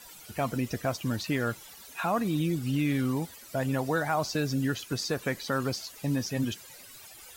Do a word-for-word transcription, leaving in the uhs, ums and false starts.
the company to customers here. How do you view, uh, you know, warehouses and your specific service in this industry?